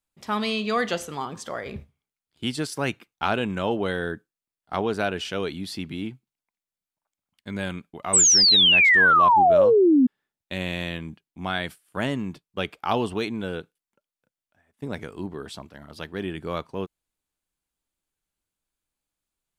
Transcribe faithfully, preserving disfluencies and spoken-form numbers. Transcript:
Tell me your Justin Long story. He just like out of nowhere, I was at a show at U C B, and then I was drinking next door at La Poubelle, and my friend, like I was waiting to, I think like an Uber or something. I was like ready to go out close.